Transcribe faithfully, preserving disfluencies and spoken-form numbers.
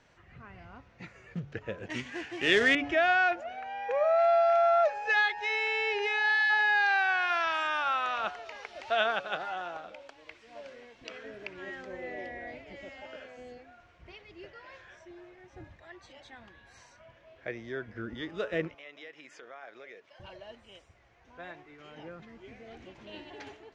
High up. Ben. Here he comes! Woo! Zachy! Yeah! David, you going? See, there's a bunch of jumps. How do your group? Look, and and yet he survived. Look at. I like it. Ben, do you want to go?